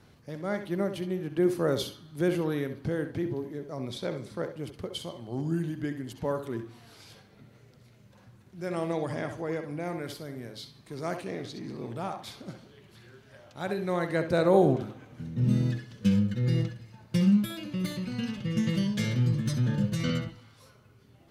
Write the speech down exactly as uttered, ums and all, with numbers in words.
Hey, Mike, you know what you need to do for us visually impaired people on the seventh fret? Just put something really big and sparkly. Then I'll know where halfway up and down this thing is, because I can't see these little dots. I didn't know I got that old.